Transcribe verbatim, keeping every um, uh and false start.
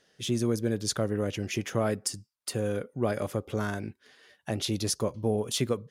she's always been a discovery writer, and she tried to to write off a plan, and she just got bored. She got